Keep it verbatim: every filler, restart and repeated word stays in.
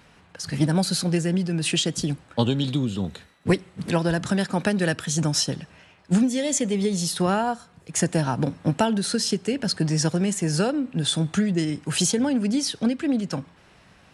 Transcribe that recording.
Parce qu'évidemment, ce sont des amis de M. Chatillon. En deux mille douze, donc? Oui, lors de la première campagne de la présidentielle. Vous me direz, c'est des vieilles histoires, et cetera. Bon, on parle de société parce que désormais, ces hommes ne sont plus des... Officiellement, ils vous disent, on n'est plus militants.